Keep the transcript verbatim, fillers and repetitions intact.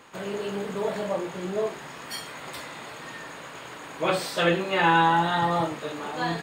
Iniindo sa pagtingog. Boss, sabi niya,